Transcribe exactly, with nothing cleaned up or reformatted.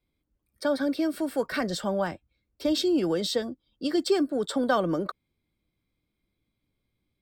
赵长天夫妇看着窗外，田心宇闻声一个箭步冲到了门口。